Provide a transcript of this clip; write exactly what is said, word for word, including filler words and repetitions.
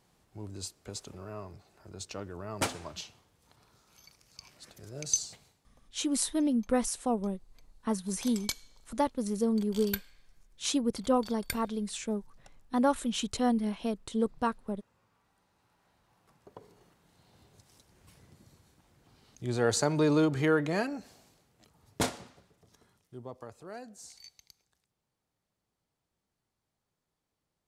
move this piston around, or this jug around too much. So let's do this. She was swimming breast forward, as was he, for that was his only way. She with a dog-like paddling stroke, and often she turned her head to look backward. Use our assembly lube here again. Lube up our threads.